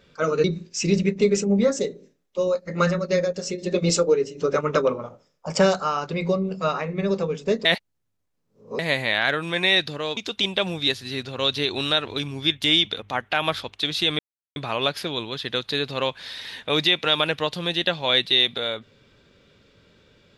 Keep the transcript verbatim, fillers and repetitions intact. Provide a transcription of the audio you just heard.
কারণ ওদের সিরিজ ভিত্তিক কিছু মুভি আছে, তো এক মাঝে মধ্যে এক একটা সিরিজ তো মিসও করেছি, তো তেমনটা বলবো না। আচ্ছা, আহ, তুমি কোন আয়রন ম্যানের কথা বলছো, তাই তো? হ্যাঁ হ্যাঁ হ্যাঁ, আয়রন ম্যানে ধরো এই তো তিনটা মুভি আছে, যে ধরো যে ওনার ওই মুভির যেই পার্টটা আমার সবচেয়ে বেশি আমি ভালো লাগছে বলবো, সেটা হচ্ছে যে ধরো ওই যে প্রা- মানে প্রথমে যেটা হয় যে